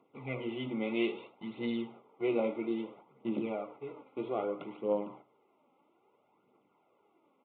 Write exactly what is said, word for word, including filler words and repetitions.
Okay, easy to manage, easy, very lively, easier. Okay, that's what I would prefer.